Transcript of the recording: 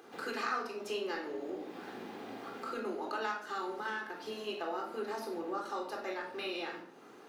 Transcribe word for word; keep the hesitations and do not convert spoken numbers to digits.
คือถ้าเอาจริงๆอ่ะหนูคือหนูก็รักเขามากกับพี่แต่ว่าคือถ้าสมมติว่าเขาจะไปรักเมย์อ่ะ